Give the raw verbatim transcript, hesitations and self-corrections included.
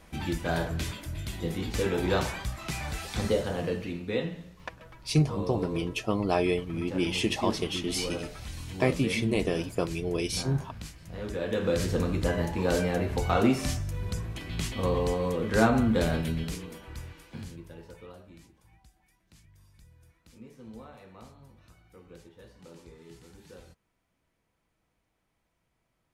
gitar. Jadi saya udah bilang nanti akan ada dream band。新堂洞的名称来源于李氏朝鲜时期该地区内的一个名为新堂。saya udah ada bass sama gitarnya, tinggal nyari vokalis, uh, drum dan gitaris satu lagi. Ini semua emang hak prerogatif saya sebagai produser.